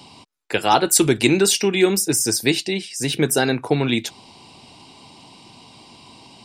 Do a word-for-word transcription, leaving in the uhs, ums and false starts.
Gerade zu Beginn des Studiums ist es wichtig, sich mit seinen Kommilitonen